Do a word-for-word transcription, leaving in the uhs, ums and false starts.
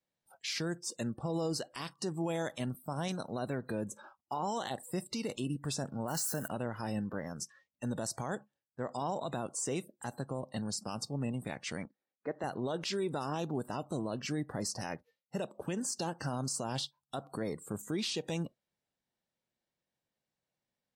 shirts and polos, activewear, and fine leather goods, all at fifty to eighty percent less than other high-end brands. And the best part? They're all about safe, ethical, and responsible manufacturing. Get that luxury vibe without the luxury price tag. Hit up quince.com slash upgrade for free shipping.